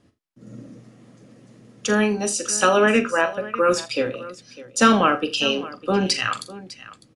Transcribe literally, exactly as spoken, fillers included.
During this accelerated rapid growth period, Delmar became a boomtown.